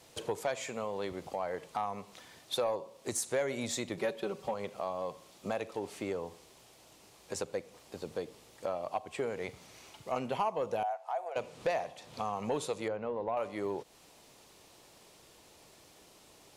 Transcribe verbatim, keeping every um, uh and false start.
It's professionally required. Um, so it's very easy to get to the point of medical field is a big, is a big uh, opportunity. On top of that, I would have bet, uh, most of you, I know a lot of you